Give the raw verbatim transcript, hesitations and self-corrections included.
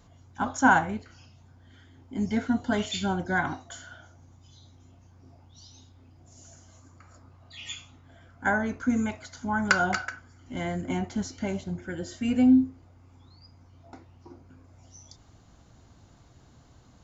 outside in different places on the ground. I already pre-mixed formula in anticipation for this feeding.